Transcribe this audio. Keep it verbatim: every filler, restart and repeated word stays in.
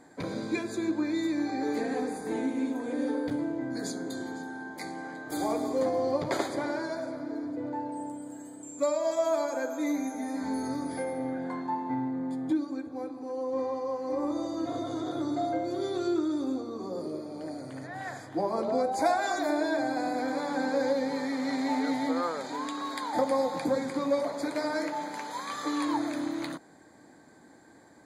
Yes, we will. Yes, we will. Listen, one more time. Lord, I need you to do it one more. One more time. Come on, praise the Lord tonight.